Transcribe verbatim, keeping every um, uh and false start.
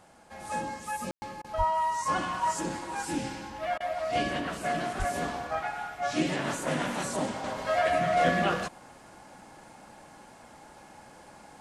Génération.